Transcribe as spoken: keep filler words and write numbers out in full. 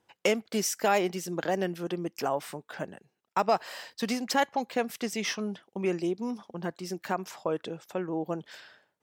Empty Sky in diesem Rennen würde mitlaufen können. Aber zu diesem Zeitpunkt kämpfte sie schon um ihr Leben und hat diesen Kampf heute verloren.